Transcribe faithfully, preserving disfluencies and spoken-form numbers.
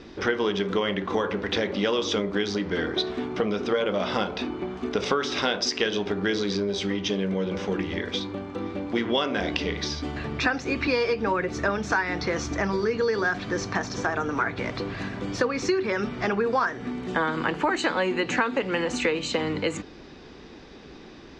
The privilege of going to court to protect Yellowstone grizzly bears from the threat of a hunt, the first hunt scheduled for grizzlies in this region in more than forty years. We won that case. Trump's E P A ignored its own scientists and illegally left this pesticide on the market. So we sued him, and we won. Um, unfortunately, the Trump administration is